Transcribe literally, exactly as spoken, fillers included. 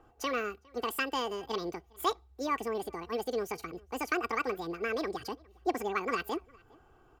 C'è un interessante elemento. Se io che sono un investitore ho investito in un search fund, questo search fund ha trovato un'azienda, ma a me non piace, io posso dire guarda no grazie,